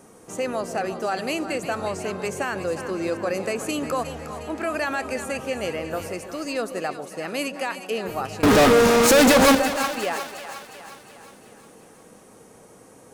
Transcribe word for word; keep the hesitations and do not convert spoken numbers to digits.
Hacemos habitualmente, estamos empezando Estudio cuarenta y cinco, un programa que se genera en los estudios de La Voz de América en Washington. Soy yo con Tapia.